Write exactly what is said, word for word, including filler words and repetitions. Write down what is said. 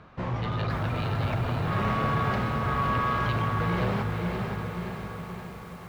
It's just amazing.